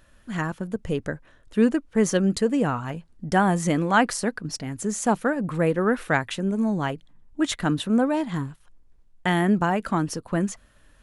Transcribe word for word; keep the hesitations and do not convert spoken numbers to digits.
half of the paper through the prism to the eye does, in like circumstances, suffer a greater refraction than the light which comes from the red half, and by consequence